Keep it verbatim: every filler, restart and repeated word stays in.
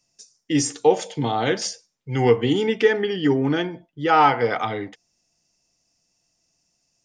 ist oftmals nur wenige Millionen Jahre alt.